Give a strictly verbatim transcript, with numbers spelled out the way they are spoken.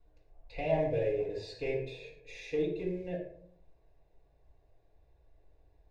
Tambay escaped shaken